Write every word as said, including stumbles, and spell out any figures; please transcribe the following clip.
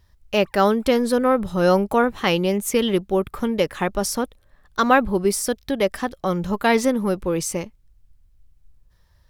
একাউণ্টেণ্টজনৰ ভয়ংকৰ ফাইনেঞ্চিয়েল ৰিপৰ্টখন দেখাৰ পাছত আমাৰ ভৱিষ্যতটো দেখাত অন্ধকাৰ যেন হৈ পৰিছে।